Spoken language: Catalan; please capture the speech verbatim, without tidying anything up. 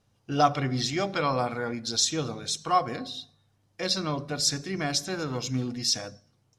La previsió per a la realització de les proves és en el tercer trimestre de dos mil disset.